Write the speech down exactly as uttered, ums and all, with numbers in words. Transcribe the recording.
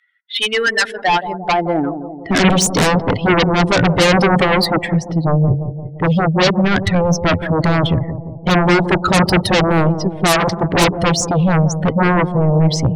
She knew enough about him by now to understand that he would never abandon those who trusted in him, that he would not turn his back from danger, and leave the Comte de Tournay to fall into the bloodthirsty hands that knew of no mercy.